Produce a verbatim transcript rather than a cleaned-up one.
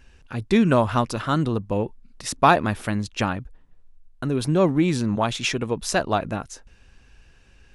I do know how to handle a boat, despite my friend's jibe, and there was no reason why she should have upset like that.